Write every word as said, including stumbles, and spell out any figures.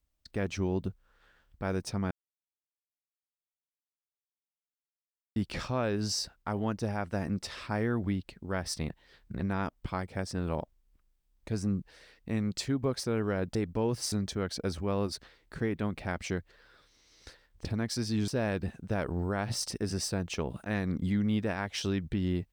scheduled by the time I because I want to have that entire week resting and not podcasting at all. Because in, in two books that I read, they both Zen two X as well as Create, Don't Capture, ten X, as you said, that rest is essential and you need to actually be